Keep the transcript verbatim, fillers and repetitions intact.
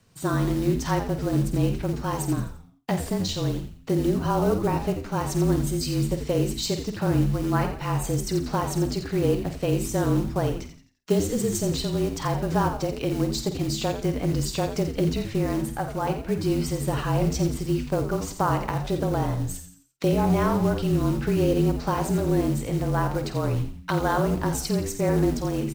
Design a new type of lens made from plasma. Essentially, the new holographic plasma lenses use the phase shift occurring when light passes through plasma to create a phase zone plate. This is essentially a type of optic in which the constructive and destructive interference of light produces a high-intensity focal spot after the lens. They are now working on creating a plasma lens in the laboratory, allowing us to experimentally